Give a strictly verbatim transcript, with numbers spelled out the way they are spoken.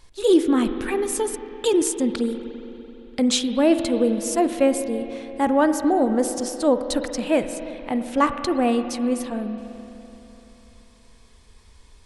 Leave my premises instantly!" And she waved her wings so fiercely that once more Mister Stork took to his and flapped away to his home.